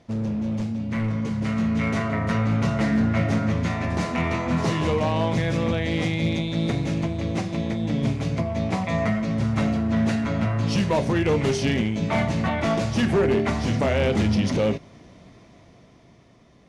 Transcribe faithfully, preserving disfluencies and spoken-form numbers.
She's long and lean. She's my freedom machine. She's pretty, she's fast, and she's tough.